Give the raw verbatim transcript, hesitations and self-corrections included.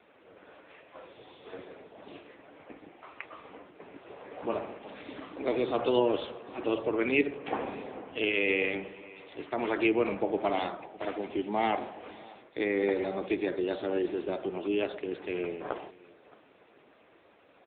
Bueno, gracias a todos, a todos por venir. Eh, estamos aquí, bueno, un poco para, para confirmar eh, la noticia que ya sabéis desde hace unos días, que es que